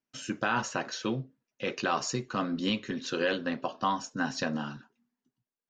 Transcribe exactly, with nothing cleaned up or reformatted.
Super Saxo est classé comme bien culturel d'importance nationale.